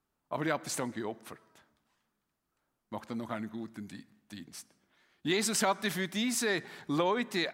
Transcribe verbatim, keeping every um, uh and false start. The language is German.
Aber ihr habt es dann geopfert. Macht dann noch einen guten Dienst. Jesus hatte für diese Leute